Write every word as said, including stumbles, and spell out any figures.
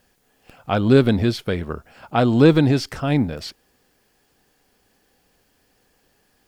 I live in His favor. I live in His kindness.